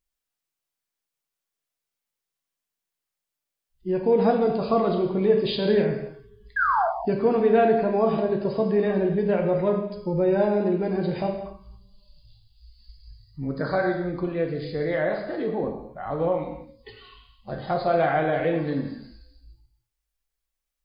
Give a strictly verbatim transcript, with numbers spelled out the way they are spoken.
يقول: هل من تخرج من كلية الشريعة يكون بذلك مؤهلا للتصدي لأهل البدع بالرد وبيان المنهج الحق؟ متخرج من كلية الشريعة يختلفون، بعضهم قد حصل على علم